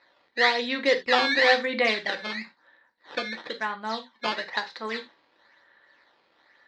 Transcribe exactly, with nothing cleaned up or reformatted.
Why, you get blamed every day, Devlin, said Mister Brownlow, rather testily.